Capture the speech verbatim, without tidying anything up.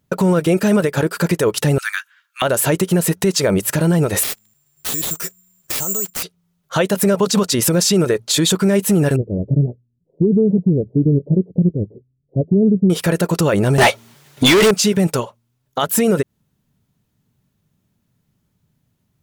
エアコンは限界まで軽くかけておきたいのだが、まだ最適な設定値が見つからないのです。昼食、サンドイッチ。配達がぼちぼち忙しいので、昼食がいつになるのかわからない。水分補給はついでに軽く食べておく。ひゃくえん引きに引かれたことは否めない。油淋鶏弁当。暑いので